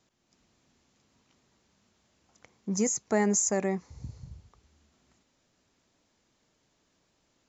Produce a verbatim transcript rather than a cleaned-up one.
диспенсеры